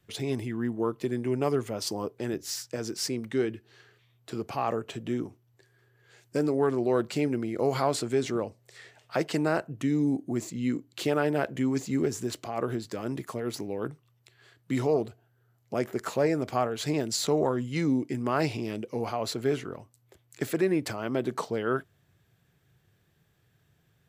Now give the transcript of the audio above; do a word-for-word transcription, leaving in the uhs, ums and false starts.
hand, he reworked it into another vessel, and it's as it seemed good to the potter to do. Then the word of the Lord came to me, O house of Israel, I cannot do with you, can I not do with you as this potter has done, declares the Lord? Behold, like the clay in the potter's hand, so are you in my hand, O house of Israel. If at any time I declare